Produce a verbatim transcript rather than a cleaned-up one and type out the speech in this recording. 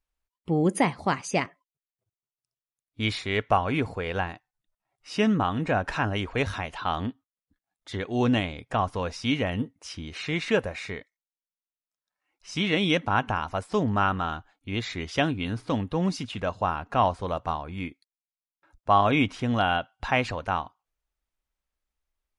不在话下。一时宝玉回来，先忙着看了一回海棠，至屋内告诉袭人起诗社的事。袭人也把打发宋妈妈与史湘云送东西去的话告诉了宝玉。宝玉听了，拍手道：